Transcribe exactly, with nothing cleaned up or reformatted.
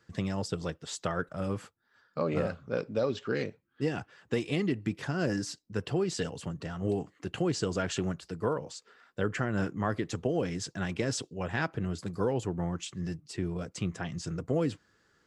everything else. It was like the start of. Oh yeah, uh, that that was great. Yeah, they ended because the toy sales went down. Well, the toy sales actually went to the girls. They were trying to market to boys, and I guess what happened was the girls were more interested to uh, Teen Titans than the boys.